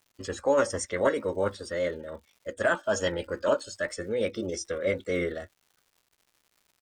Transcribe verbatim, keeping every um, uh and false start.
Valitsus koostaski volikogu otsuse eelnõu, et rahvaslemmikute otsustaksid müüa kinnistu M T Üle.